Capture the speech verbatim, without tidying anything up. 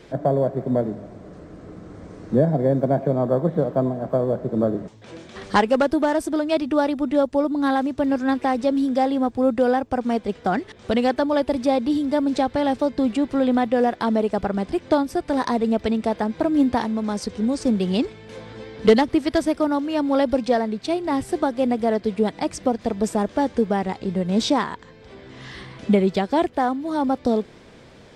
evaluasi kembali. Ya, harga internasional bagus akan mengevaluasi kembali. Harga batu bara sebelumnya di dua ribu dua puluh mengalami penurunan tajam hingga lima puluh dolar per metrik ton. Peningkatan mulai terjadi hingga mencapai level tujuh puluh lima dolar Amerika per metrik ton setelah adanya peningkatan permintaan memasuki musim dingin dan aktivitas ekonomi yang mulai berjalan di China sebagai negara tujuan ekspor terbesar batu bara Indonesia. Dari Jakarta, Muhammad Tol.